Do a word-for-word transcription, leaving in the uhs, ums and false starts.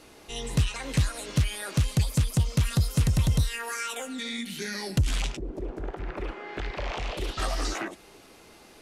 I don't need you.